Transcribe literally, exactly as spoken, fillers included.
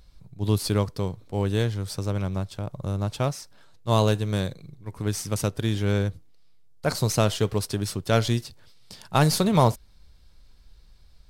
budúci rok to pôjde, že už sa zamerám na, ča, na čas. No ale ideme v roku dvetisícdvadsaťtri, že tak som sa šiel proste vysúťažiť. A ani som nemal